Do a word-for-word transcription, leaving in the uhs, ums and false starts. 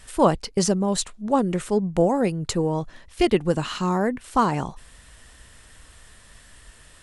Foot is a most wonderful boring tool fitted with a hard file.